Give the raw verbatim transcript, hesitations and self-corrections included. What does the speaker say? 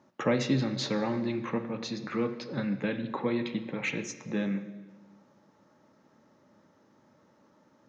Prices on surrounding properties dropped and Daly quietly purchased them.